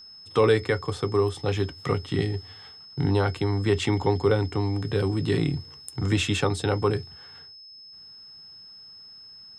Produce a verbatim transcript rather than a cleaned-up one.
tolik, jako se budou snažit proti nějakým větším konkurentům, kde uvidějí vyšší šanci na body.